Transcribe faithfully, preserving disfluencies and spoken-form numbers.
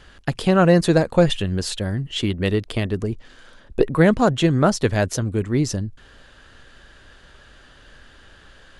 "I cannot answer that question, Miss Stern," she admitted candidly, "but Grandpa Jim must have had some good reason."